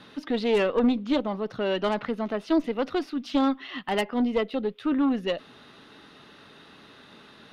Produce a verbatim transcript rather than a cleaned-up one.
Ce que j'ai euh, omis de dire dans, votre, dans la présentation, c'est votre soutien à la candidature de Toulouse